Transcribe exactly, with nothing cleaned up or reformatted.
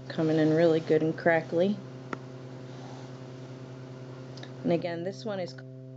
Coming in really good and crackly. And again, this one is